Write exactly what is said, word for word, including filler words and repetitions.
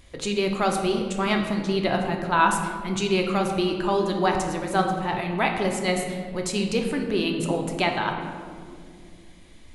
Julia Crosby, triumphant leader of her class, and Julia Crosby, cold and wet as a result of her own recklessness, were two different beings altogether.